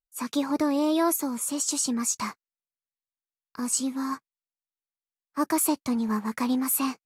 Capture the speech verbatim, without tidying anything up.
先ほど栄養素を摂取しました。味は、アカセットにはわかりません。